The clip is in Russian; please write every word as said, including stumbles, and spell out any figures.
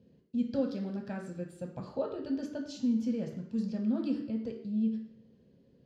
и то, кем он оказывается по ходу, это достаточно интересно. Пусть для многих это и